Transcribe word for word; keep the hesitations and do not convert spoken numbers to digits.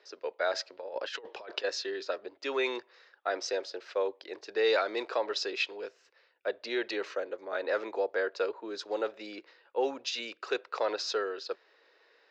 It's about basketball, a short podcast series I've been doing. I'm Samson Folk, and today I'm in conversation with a dear, dear friend of mine, Evan Gualberto, who is one of the O G clip connoisseurs.